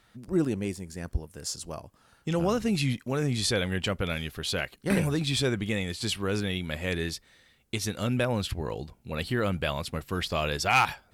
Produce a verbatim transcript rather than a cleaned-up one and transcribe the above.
Really amazing example of this as well. You know, um, one of the things you one of the things you said, I'm going to jump in on you for a sec. Yeah. One of the things you said at the beginning that's just resonating in my head is, it's an unbalanced world. When I hear unbalanced, my first thought is, ah,